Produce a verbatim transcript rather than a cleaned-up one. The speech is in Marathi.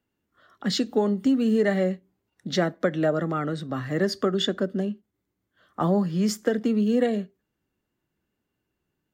अशी कोणती विहीर आहे ज्यात पडल्यावर माणूस बाहेरच पडू शकत नाही? अहो, हीच तर ती विहीर आहे.